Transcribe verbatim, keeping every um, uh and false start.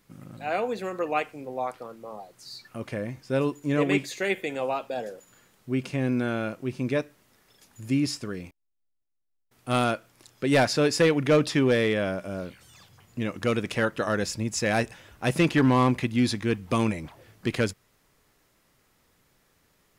Uh, I always remember liking the lock-on mods. Okay, so that'll you know they make we, strafing a lot better. We can uh, we can get these three. Uh, but yeah, so say it would go to a, uh, uh, you know, go to the character artist, and he'd say, I I think your mom could use a good boning because.